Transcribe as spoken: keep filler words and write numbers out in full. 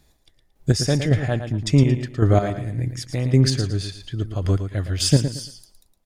The center had continued to provide an expanding service to the public ever since.